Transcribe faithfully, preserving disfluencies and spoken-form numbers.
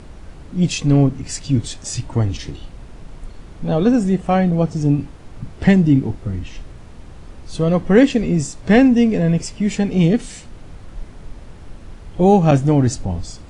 Each node executes sequentially. Now let us define what is a pending operation. So an operation is pending in an execution if O has no response.